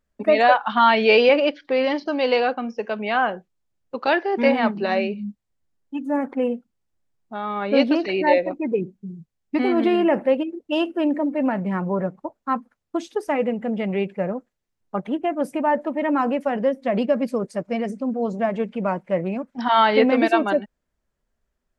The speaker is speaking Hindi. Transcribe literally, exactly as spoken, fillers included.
मेरा हाँ यही है, एक्सपीरियंस तो मिलेगा कम से कम यार, तो कर देते हैं अप्लाई। हम्म। Exactly exactly. हाँ तो ये तो ये सही ट्राई रहेगा। करके देखते हैं, क्योंकि हम्म मुझे ये हम्म लगता है कि एक इनकम पे मत ध्यान वो रखो आप, कुछ तो साइड इनकम जनरेट करो। और ठीक है, उसके बाद तो फिर हम आगे फर्दर स्टडी का भी सोच सकते हैं, जैसे तुम पोस्ट ग्रेजुएट की बात कर रही हो, हाँ ये फिर तो मैं भी मेरा सोच मन है। सकती